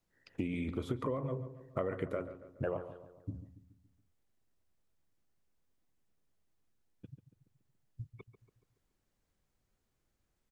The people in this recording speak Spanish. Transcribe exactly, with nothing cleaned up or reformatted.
Y lo estoy probando, a ver qué tal me va.